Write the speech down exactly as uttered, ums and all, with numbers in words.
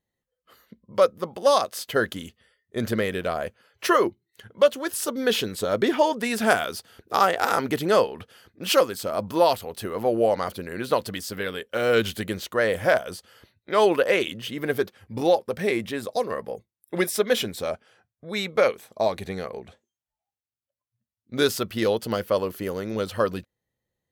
"But the blots, Turkey," intimated I. "True. But with submission, sir, behold these hairs. I am getting old. Surely, sir, a blot or two of a warm afternoon is not to be severely urged against grey hairs. Old age, even if it blot the page, is honourable. With submission, sir, we both are getting old." This appeal to my fellow feeling was hardly